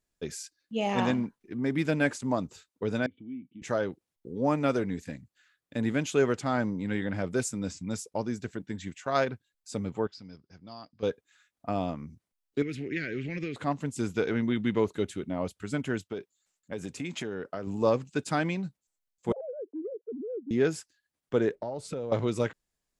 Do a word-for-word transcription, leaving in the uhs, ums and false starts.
place. Yeah. And then maybe the next month or the next week, you try one other new thing. And eventually over time, you know, you're going to have this and this and this, all these different things you've tried. Some have worked, some have, have not. But um, it was, yeah, it was one of those conferences that, I mean, we, we both go to it now as presenters, but as a teacher, I loved the timing for ideas, but it also, I was like,